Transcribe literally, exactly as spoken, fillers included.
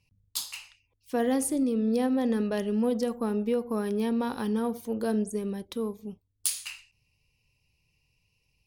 Farasi ni mnyama nambari moja kwa mbio kwa wanyama anaofuga mzee Matovu.